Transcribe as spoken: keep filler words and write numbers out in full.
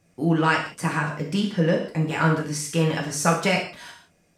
or like to have a deeper look and get under the skin of a subject,